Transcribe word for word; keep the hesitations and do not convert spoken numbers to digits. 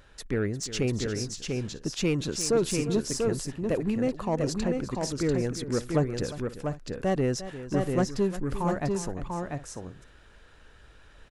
Experience changes. changes. The change is so significant that we may call this type of experience reflective. reflective. That is, reflective par excellence.